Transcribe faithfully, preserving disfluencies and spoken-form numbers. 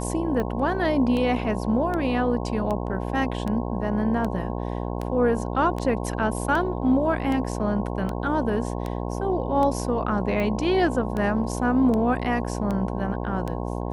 seen that one idea has more reality or perfection than another, for as objects are some more excellent than others, so also are the ideas of them some more excellent than others.